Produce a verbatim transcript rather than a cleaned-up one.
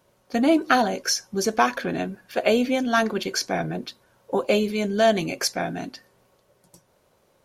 The name ALEX was a backronym for Avian Language Experiment or Avian Learning Experiment.